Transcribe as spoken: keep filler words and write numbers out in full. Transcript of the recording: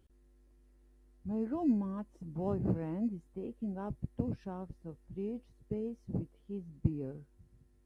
My roommate's boyfriend is taking up two shelves of fridge space with his beer.